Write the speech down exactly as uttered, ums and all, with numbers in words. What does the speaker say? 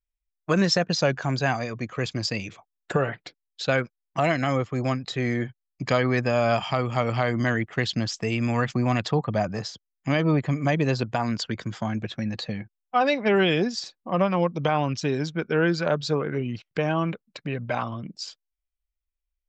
when this episode comes out, it'll be Christmas Eve. Correct. So I don't know if we want to go with a ho ho ho Merry Christmas theme, or if we want to talk about this. Maybe we can. Maybe there's a balance we can find between the two. I think there is. I don't know what the balance is, but there is absolutely bound to be a balance.